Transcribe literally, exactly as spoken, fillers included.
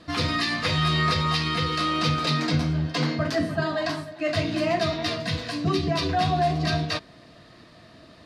Porque sabes que te quiero, tú te aprovechas.